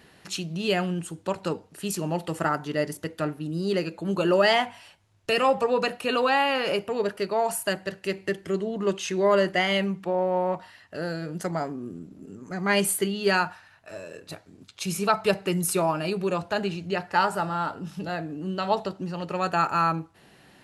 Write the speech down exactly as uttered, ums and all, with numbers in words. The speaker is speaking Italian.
Il C D è un supporto fisico molto fragile rispetto al vinile, che comunque lo è, però proprio perché lo è, e proprio perché costa e perché per produrlo ci vuole tempo, eh, insomma, m- maestria, eh, cioè, ci si fa più attenzione. Io pure ho tanti C D a casa, ma eh, una volta mi sono trovata a